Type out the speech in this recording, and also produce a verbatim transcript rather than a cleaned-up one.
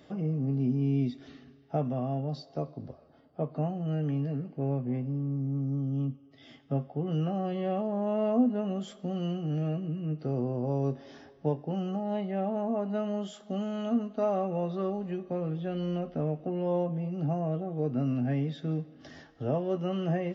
إبليس أبى واستكبر وكان من الكافرين وقلنا يا آدم اسكن أنت وقلنا يا آدم اسكن أنت وزوجك الجنة وكلا منها رغدا حيث رغدا حيث